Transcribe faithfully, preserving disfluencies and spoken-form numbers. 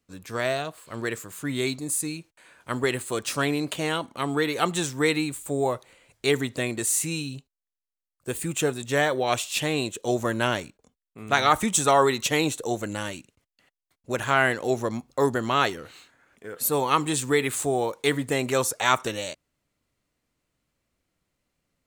the draft. I'm ready for free agency. I'm ready for a training camp. I'm ready. I'm just ready for everything to see the future of the Jaguars change overnight. Mm-hmm. Like, our future's already changed overnight with hiring over Urban Meyer. Yeah. So I'm just ready for everything else after that.